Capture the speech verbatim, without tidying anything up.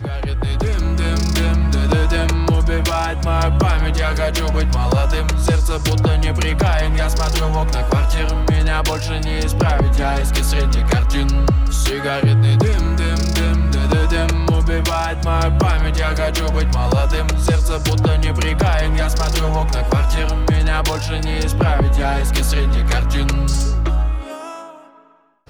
Дым, дым, дым, дым, дым, дым убивает мою память, я хочу быть молодым. Сердце будто неприкаян, я смотрю в окна квартир. Меня больше не исправить, я эскиз средних картин. Сигаретный дым, дым, дым, дым, дым, дым убивает мою память, я хочу быть молодым. Сердце будто неприкаян, я смотрю в окна квартир. Меня больше не исправить, я эскиз средних картин.